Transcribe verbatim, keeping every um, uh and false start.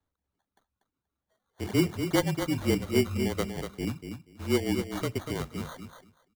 zéro sept zéro neuf zéro